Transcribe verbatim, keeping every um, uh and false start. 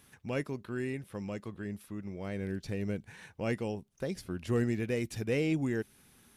Michael Green from Michael Green Food and Wine Entertainment. Michael, thanks for joining me today. Today we're